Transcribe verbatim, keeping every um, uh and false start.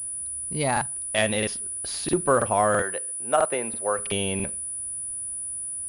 Yeah. And it's super hard. Nothing's working.